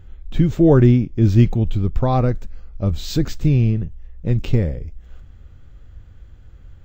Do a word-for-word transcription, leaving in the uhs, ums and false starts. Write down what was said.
two forty is equal to the product of sixteen and k.